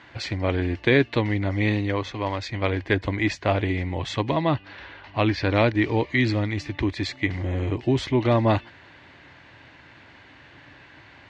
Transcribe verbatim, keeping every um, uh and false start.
s invaliditetom i namijenjen je osobama s invaliditetom i starijim osobama, ali se radi o izvan institucijskim uslugama.